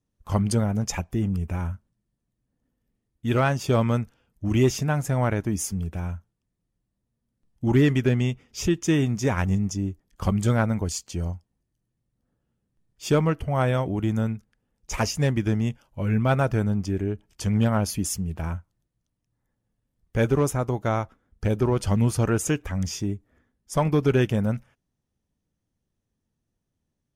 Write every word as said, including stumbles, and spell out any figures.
검증하는 잣대입니다. 이러한 시험은 우리의 신앙생활에도 있습니다. 우리의 믿음이 실제인지 아닌지 검증하는 것이지요. 시험을 통하여 우리는 자신의 믿음이 얼마나 되는지를 증명할 수 있습니다. 베드로 사도가 베드로 전후서를 쓸 당시 성도들에게는